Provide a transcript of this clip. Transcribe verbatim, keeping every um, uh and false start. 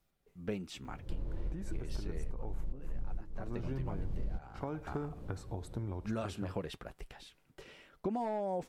benchmarking. Dies ist der letzte Aufruf. Passagier Meyer. Schalte es aus dem Lautsprecher. Las mejores prácticas. ¿Cómo